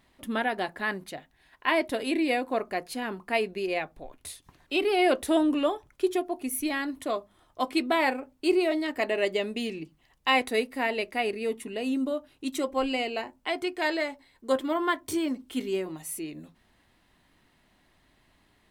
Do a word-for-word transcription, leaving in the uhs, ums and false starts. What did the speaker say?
mar Aga Khan cha, aeto irieyo korka cham ka idhi airport. Irieyo tonglo, kichopo Kisian to okibar, irieyo nyaka daraja mbili. Aeto ikale ka irieyo Chula Imbo, ichopo Lela, aeto ikale got moro matin kirieyo Maseno.